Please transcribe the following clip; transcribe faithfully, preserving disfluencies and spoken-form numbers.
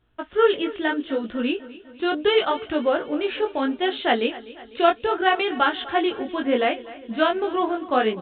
ফখরুল ইসলাম চৌধুরী চোদ্দই অক্টোবর উনিশশো পঞ্চাশ সালে চট্টগ্রামের বাঁশখালী উপজেলায় জন্মগ্রহণ করেন।